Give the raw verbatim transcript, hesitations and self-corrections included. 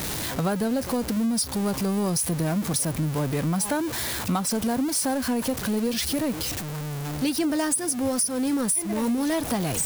va davlat kotibimiz quvvatlovi ostidan fursatni boy bermasdan maqsadlarimiz sari harakat qilaverishimiz kerak. Lekin bilasiz, bu oson emas, muammolar talay.